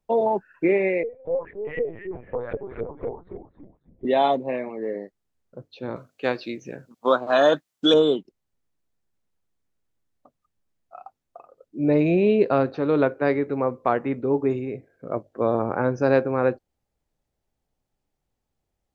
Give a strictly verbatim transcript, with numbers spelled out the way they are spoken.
Okay okay. याद है मुझे। अच्छा, क्या चीज है? वो है प्लेट। नहीं, अ, चलो लगता है कि तुम अब पार्टी दोगे ही। अब आंसर है तुम्हारा